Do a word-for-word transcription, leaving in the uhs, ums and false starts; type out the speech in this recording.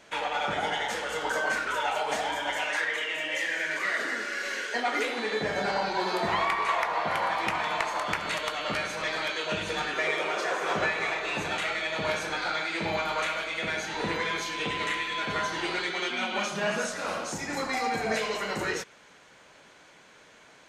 Let's go. See the way we on in the middle of the race.